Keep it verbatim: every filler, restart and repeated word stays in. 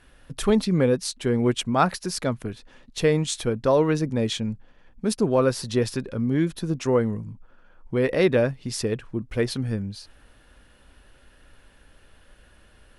twenty minutes during which Mike's discomfort changed to a dull resignation, Mister Waller suggested a move to the drawing room, where Ada, he said, would play some hymns.